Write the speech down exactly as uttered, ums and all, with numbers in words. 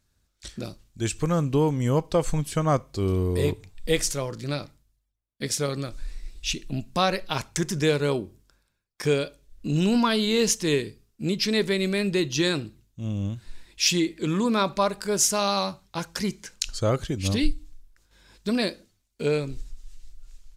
Da. Deci până în două mii opt a funcționat... Uh... E, extraordinar. Extraordinar. Și îmi pare atât de rău că nu mai este niciun eveniment de gen mm-hmm. și lumea parcă s-a acrit. S-a acrit, știi? Da. Dom'le, uh,